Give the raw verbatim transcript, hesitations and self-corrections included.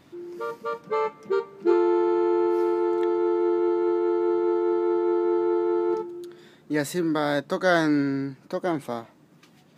Y así va, tocan, tocan fa.